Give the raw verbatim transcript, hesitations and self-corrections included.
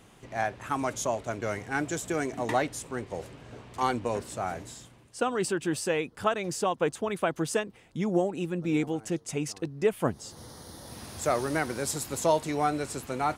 at how much salt I'm doing. And I'm just doing a light sprinkle on both sides. Some researchers say cutting salt by twenty-five percent, you won't even be able to taste a difference. So remember, this is the salty one, this is the not